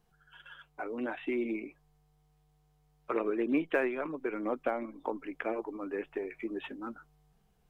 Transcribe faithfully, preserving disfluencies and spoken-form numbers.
algún así problemita, digamos, pero no tan complicado como el de este fin de semana.